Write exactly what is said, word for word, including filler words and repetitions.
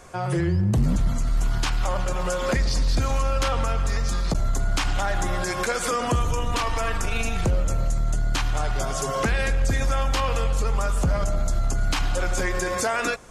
I'm in a relationship with one of my bitches. I need to cut some of them off, I need her. I got some bad things I want them to myself. Gotta take the time to